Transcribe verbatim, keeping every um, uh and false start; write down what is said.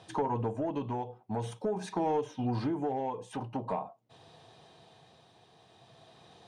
родоводу до московського служивого сюртука.